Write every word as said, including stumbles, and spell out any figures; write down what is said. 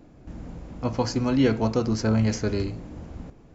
approximately A Quarter to seven yesterday